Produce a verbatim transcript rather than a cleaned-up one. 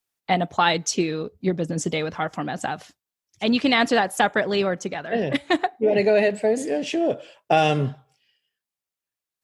and applied to your business today with Heartform S F? And you can answer that separately or together. Yeah. You want to go ahead first? Yeah, sure. Um,